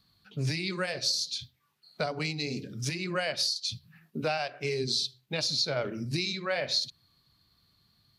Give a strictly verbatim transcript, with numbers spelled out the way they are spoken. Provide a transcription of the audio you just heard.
the rest that we need, the rest that is necessary, the rest